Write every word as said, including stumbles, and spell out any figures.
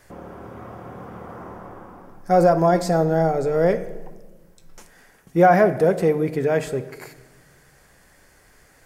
How's that mic sound now? Is that right? Yeah, I have duct tape we could actually